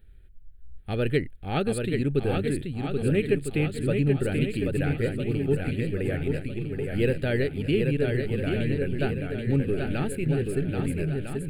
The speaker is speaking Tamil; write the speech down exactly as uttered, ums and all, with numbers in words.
அவர்கள் ஆகஸ்ட் இருபது அன்று யுனைடெட் ஸ்டேட்ஸ் பதினொன்று அணிக்கு எதிராக ஒரு போட்டியில் விளையாடினர். ஏறத்தாழ இதே வீரர்கள் கொண்ட அணியுடன் தான் முன்பு லாஸ் ஏஞ்சல்ஸில் மோதினர்.